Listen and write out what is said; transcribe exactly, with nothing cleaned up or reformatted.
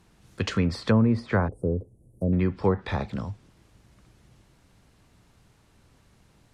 between Stony Stratford and Newport Pagnell.